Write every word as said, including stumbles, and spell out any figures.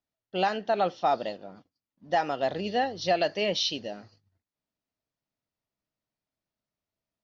Planta l'alfàbrega; dama garrida ja la té eixida.